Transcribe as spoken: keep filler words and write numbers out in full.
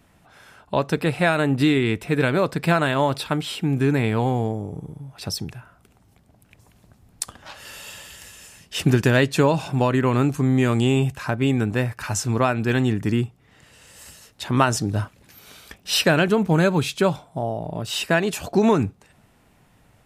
어떻게 해야 하는지 테디라면 어떻게 하나요? 참 힘드네요 하셨습니다. 힘들 때가 있죠. 머리로는 분명히 답이 있는데 가슴으로 안 되는 일들이 참 많습니다. 시간을 좀 보내보시죠. 어, 시간이 조금은